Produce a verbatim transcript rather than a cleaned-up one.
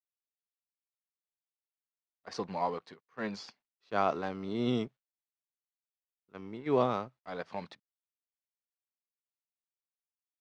I sold my artwork to a prince. Shout out Lami. Lamiwa. I left home to